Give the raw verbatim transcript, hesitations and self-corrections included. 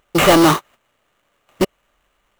examen